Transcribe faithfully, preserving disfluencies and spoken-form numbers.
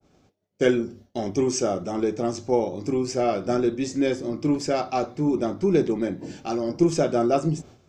tel, on trouve ça dans les transports, on trouve ça dans le business, on trouve ça à tout, dans tous les domaines. Alors on trouve ça dans l'administration.